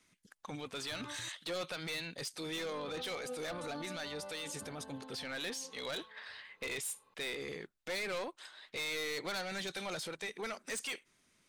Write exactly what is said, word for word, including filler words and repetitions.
computación. Yo también estudio, de hecho, estudiamos la misma. Yo estoy en sistemas computacionales, igual. Este, pero, eh, bueno, al menos yo tengo la suerte. Bueno, es que